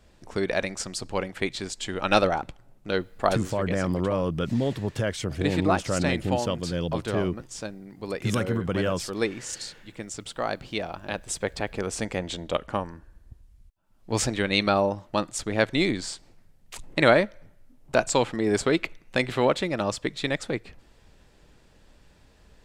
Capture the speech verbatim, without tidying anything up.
include adding some supporting features to another app. No prizes too far down the road, but multiple texts from him. He's like trying to make himself available of developments too. And we'll let you He's know like everybody when else. It's released. You can subscribe here at the spectacular sync engine dot com. We'll send you an email once we have news. Anyway, that's all from me this week. Thank you for watching, and I'll speak to you next week.